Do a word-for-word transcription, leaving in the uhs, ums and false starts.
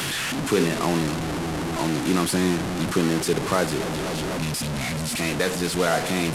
You putting it on, on, you know what I'm saying? You putting it into the project. You can't, that's just where I came